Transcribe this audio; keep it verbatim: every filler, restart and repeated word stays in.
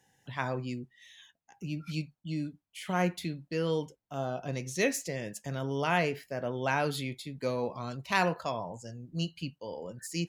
how you you you you try to build uh, an existence and a life that allows you to go on cattle calls and meet people and see